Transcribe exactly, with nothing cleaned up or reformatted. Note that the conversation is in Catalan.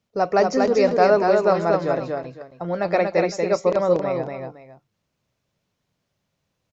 La platja és orientada a l'oest del mar Jònic, amb una característica forma d'omega.